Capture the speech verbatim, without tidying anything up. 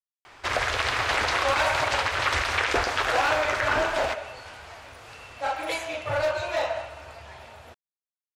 तकनीक की प्रगति में